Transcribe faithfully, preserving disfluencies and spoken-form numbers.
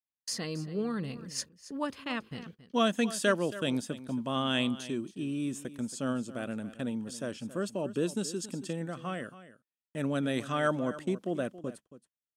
Same warnings. What happened? Well, I think several things have combined to ease the concerns about an impending recession. First of all, businesses continue to hire. And when they hire more people, that puts